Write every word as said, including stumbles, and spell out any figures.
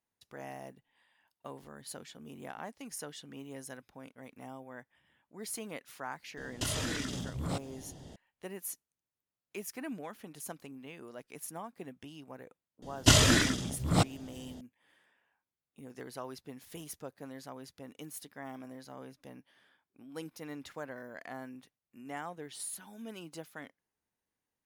spread over social media. I think social media is at a point right now where we're seeing it fracture in so many different ways that it's it's going to morph into something new. Like, it's not going to be what it was. These three main, you know, there's always been Facebook, and there's always been Instagram, and there's always been LinkedIn and Twitter, and now there's so many different